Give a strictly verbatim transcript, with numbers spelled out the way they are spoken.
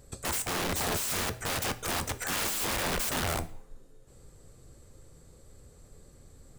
The performance of a side project called The Transform Inferno.